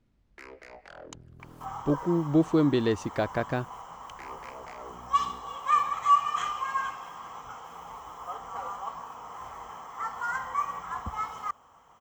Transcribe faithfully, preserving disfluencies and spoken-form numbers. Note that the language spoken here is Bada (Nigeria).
Puku bofu embele si kakaka